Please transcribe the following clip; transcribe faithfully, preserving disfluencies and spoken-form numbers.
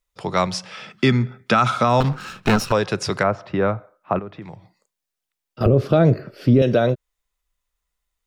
Programms im Dachraum. Der ist heute zu Gast hier. Hallo Timo. Hallo Frank, vielen Dank